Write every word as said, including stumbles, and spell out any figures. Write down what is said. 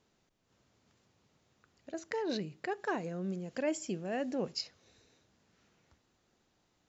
расскажи какая у меня красивая дочь